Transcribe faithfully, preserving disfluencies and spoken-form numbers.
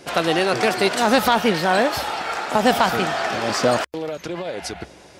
Hace fácil, ¿sabes? Hace fácil.